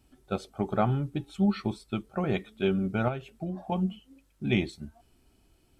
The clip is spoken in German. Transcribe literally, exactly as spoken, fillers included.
Das Programm bezuschusste Projekte im Bereich Buch und Lesen.